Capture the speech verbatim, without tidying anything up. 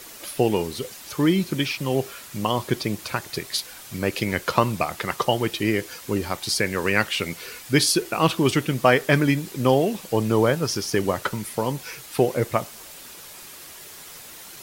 follows three traditional marketing tactics making a comeback, and I can't wait to hear what you have to say in your reaction. This article was written by Emily Noel, or Noel, as they say where I come from, for a platform